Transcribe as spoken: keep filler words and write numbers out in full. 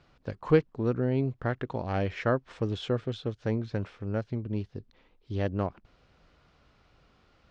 That quick, glittering, practical eye, sharp for the surface of things and for nothing beneath it, he had not.